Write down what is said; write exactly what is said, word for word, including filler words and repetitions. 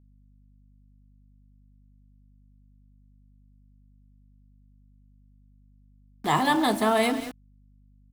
Đã lắm là sao em?